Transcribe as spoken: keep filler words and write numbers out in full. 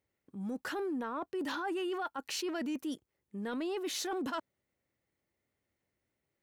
मुखं नापिधायैव अक्षिवदिति न मे विश्रम्भ।